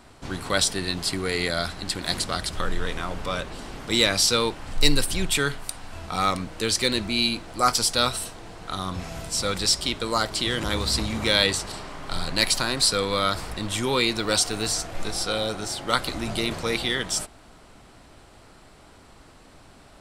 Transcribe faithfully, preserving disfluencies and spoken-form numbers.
requested into a uh, into an Xbox party right now. But but yeah, so in the future, um, there's gonna be lots of stuff. Um, so just keep it locked here, and I will see you guys uh, next time. So uh, enjoy the rest of this this uh, this Rocket League gameplay here. It's